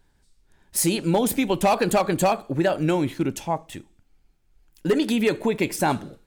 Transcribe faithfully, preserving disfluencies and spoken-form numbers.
See, most people talk and talk and talk without knowing who to talk to. Let me give you a quick example.